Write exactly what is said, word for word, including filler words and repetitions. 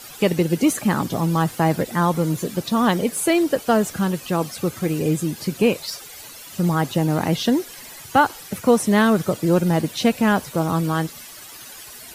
get a bit of a discount on my favourite albums at the time. It seemed that those kind of jobs were pretty easy to get for my generation. But, of course, now we've got the automated checkouts, we've got online